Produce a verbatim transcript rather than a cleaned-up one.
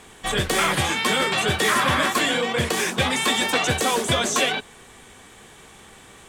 To dance, learn to dance, come and feel me. Let me see you touch your toes or shake.